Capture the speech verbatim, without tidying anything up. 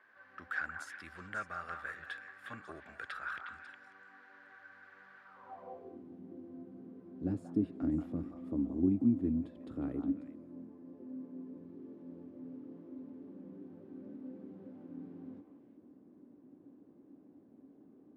Du kannst die wunderbare Welt von oben betrachten. Lass dich einfach vom ruhigen Wind treiben.